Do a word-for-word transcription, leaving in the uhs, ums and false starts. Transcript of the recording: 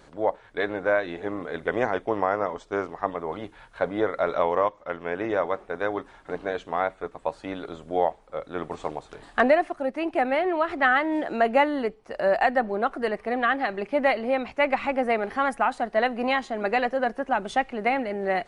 الاسبوع لان ده يهم الجميع. هيكون معانا استاذ محمد وجيه خبير الاوراق الماليه والتداول، هنتناقش معاه في تفاصيل اسبوع للبورصه المصريه. عندنا فقرتين كمان، واحده عن مجله ادب ونقد اللي اتكلمنا عنها قبل كده، اللي هي محتاجه حاجه زي من خمسة لعشرة آلاف جنيه عشان المجله تقدر تطلع بشكل دايم، لان